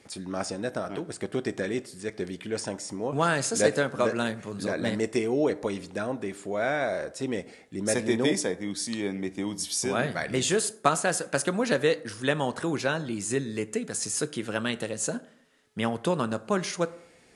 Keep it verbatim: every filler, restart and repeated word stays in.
Tu le mentionnais tantôt, ouais. parce que toi, tu es allé, tu disais que tu as vécu là cinq six mois. Oui, ça, c'était un problème pour nous la, autres. La mais... météo n'est pas évidente des fois, tu sais, mais les Madelinos... Cet été, ça a été aussi une météo difficile. Oui, ben, mais les... juste, pensez à ça. Parce que moi, j'avais, je voulais montrer aux gens les îles l'été, parce que c'est ça qui est vraiment intéressant. Mais on tourne, on n'a pas le choix de